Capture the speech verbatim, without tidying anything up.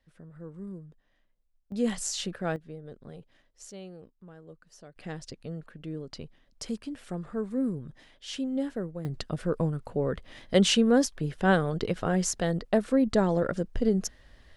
from her room. "Yes," she cried vehemently, seeing my look of sarcastic incredulity. "Taken from her room. She never went of her own accord, and she must be found if I spend every dollar of the pittance